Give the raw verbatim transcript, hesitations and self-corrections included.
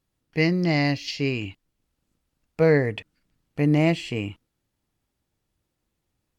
Beneshi. Bird. Beneshi.